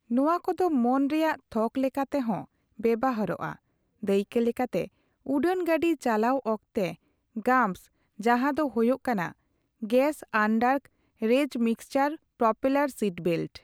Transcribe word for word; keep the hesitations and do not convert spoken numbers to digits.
ᱱᱚᱣᱟ ᱠᱚᱫᱚ ᱢᱚᱱ ᱨᱮᱭᱟᱜ ᱛᱷᱚᱠ ᱞᱮᱠᱟᱛᱮᱦᱚᱸ ᱵᱮᱣᱦᱟᱨᱚᱜᱼᱟ, ᱫᱟᱹᱭᱠᱟᱹ ᱞᱮᱠᱟᱛᱮ, ᱩᱰᱟᱹᱱ ᱜᱟᱹᱰᱤ ᱪᱟᱞᱟᱣ ᱚᱠᱛᱮ ᱜᱟᱢᱯᱥ, ᱡᱟᱦᱟᱸ ᱫᱚ ᱦᱳᱭᱳᱜ ᱠᱟᱱᱟ ᱜᱮᱥᱼᱟᱱᱰᱟᱨ ᱨᱮᱡᱽ ᱢᱤᱠᱥᱪᱟᱨ ᱯᱨᱚᱯᱮᱞᱟᱨ ᱥᱤᱴᱵᱮᱞᱴ ᱾